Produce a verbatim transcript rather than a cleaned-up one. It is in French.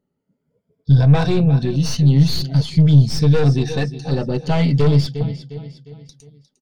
La marine de Licinius a subi une sévère défaite à la bataille d'Hellespont.